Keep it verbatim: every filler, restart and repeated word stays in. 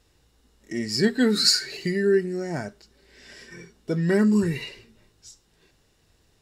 Izuku's hearing that. The memory